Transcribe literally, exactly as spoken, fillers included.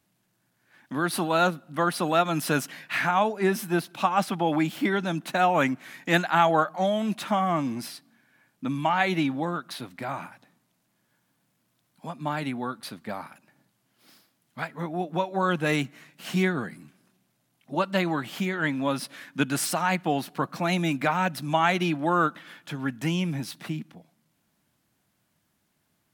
Verse eleven says, how is this possible? We hear them telling in our own tongues the mighty works of God. What mighty works of God? Right? What were they hearing? What they were hearing was the disciples proclaiming God's mighty work to redeem his people.